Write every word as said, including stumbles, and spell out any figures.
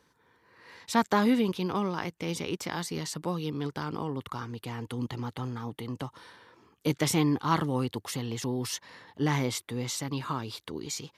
Saattaa hyvinkin olla, ettei se itse asiassa pohjimmiltaan ollutkaan mikään tuntematon nautinto, että sen arvoituksellisuus lähestyessäni haihtuisi,